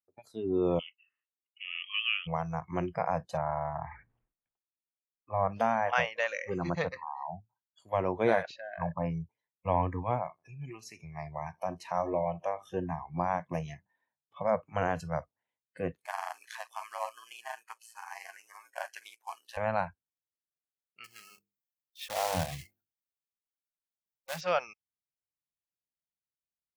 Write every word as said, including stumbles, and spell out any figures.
ก็คือมันอ่ะมันก็อาจจะร้อนได้ไหม้แต่ได้เลยคือเรามันจะหนาวคือวาโลก็อยากจะใช่ลองไปลองดูว่าเฮ้ยมันรู้สึกยังไงวะตอนเช้าร้อนตอนกลางคืนหนาวมากอะไรเงี้ยเพราะแบบมันอาจจะแบบเกิดการคายความร้อนนู่นนี่นั่นกับทรายอะไรเงี้ยมันก็อาจจะมีผลใช่ไหมล่ะอือฮึใช่แล้วส่วน